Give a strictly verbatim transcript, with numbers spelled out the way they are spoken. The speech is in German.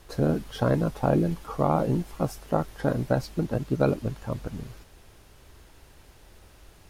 to China Thailand Kra Infrastructure Investment and Development Company.